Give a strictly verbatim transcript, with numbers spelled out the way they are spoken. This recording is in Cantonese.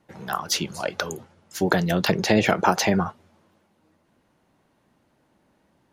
衙前圍道附近有停車場泊車嗎